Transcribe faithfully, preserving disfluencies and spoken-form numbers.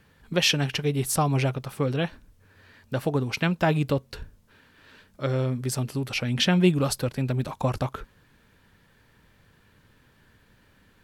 vessenek csak egy-egy szalmazsákat a földre, de a fogadós nem tágított, viszont az utasaink sem. Végül az történt, amit akartak.